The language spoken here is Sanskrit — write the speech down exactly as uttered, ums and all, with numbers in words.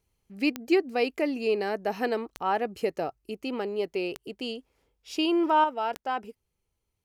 विद्युद्वैकल्येन दहनम् आरभ्यत इति मन्यते इति शीन्वा वार्ताभिः